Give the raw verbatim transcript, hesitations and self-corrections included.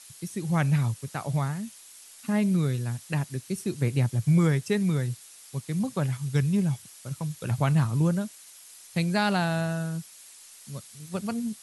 cái sự hoàn hảo của tạo hóa. Hai người là đạt được cái sự vẻ đẹp là mười trên mười, một cái mức gọi là gần như là không gọi là hoàn hảo luôn á. Thành ra là vẫn vẫn